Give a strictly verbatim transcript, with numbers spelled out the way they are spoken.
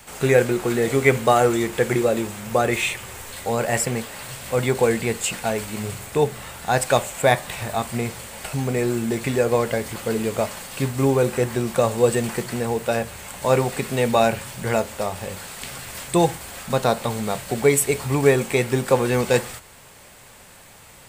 Clear बिल्कुल है, क्योंकि बाहर हुई है तगड़ी वाली बारिश और ऐसे में ऑडियो क्वालिटी अच्छी आएगी नहीं। तो आज का फैक्ट है, आपने थंबनेल देख लिया और टाइटल पढ़ लिया कि ब्लू व्हेल के दिल का वज़न कितने होता है और वो कितने बार धड़कता है। तो बताता हूँ मैं आपको गाइस, एक ब्लू व्हेल के दिल का वज़न होता है